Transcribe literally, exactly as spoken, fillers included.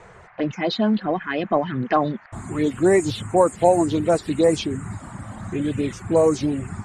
並且商討下一步行動。We agreed to support Poland's investigation into the explosion